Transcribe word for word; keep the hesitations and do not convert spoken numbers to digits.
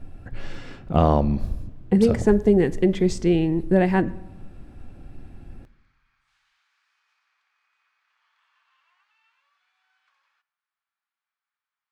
Um, I think so. Something that's interesting that I had.